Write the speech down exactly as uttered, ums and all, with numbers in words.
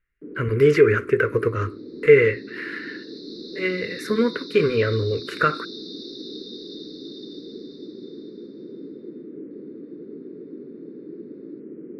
あの ディージェー をやってたことがあって、でその時にあの企画